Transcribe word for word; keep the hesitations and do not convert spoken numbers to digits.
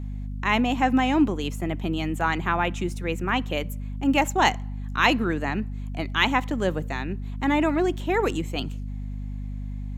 I may have my own beliefs and opinions on how I choose to raise my kids, and guess what? I grew them, and I have to live with them, and I don't really care what you think.